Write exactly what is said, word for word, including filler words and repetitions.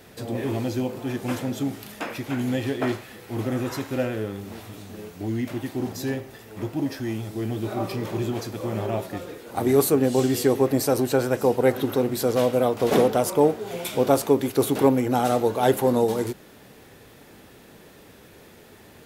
Se tomu to zamezilo, protože koneckonců všichni víme, že i organizace, které bojují proti korupci, doporučují jako jedno z doporučení pořizovat si takové nahrávky. A vy osobne boli by ste ochotní sa zúčastniť takého projektu, ktorý by sa zaoberal touto otázkou, otázkou týchto súkromných nahrávok, iPhoneov?